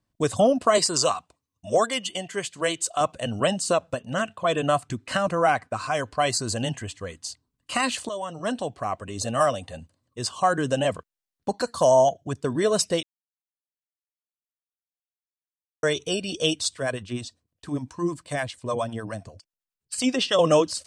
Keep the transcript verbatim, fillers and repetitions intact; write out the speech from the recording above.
With home prices up, mortgage interest rates up, and rents up, but not quite enough to counteract the higher prices and interest rates, cash flow on rental properties in Arlington is harder than ever. Book a call with the Real Estate eighty-eight Strategies to improve cash flow on your rentals. See the show notes